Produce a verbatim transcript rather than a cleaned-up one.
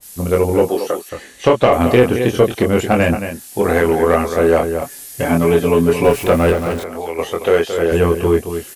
kaksikymmentäluvun lopussa. Sotahan tietysti sotki myös hänen urheiluuransa ja, ja, ja hän oli ollut myös lottana ja kansanhuollossa töissä ja joutui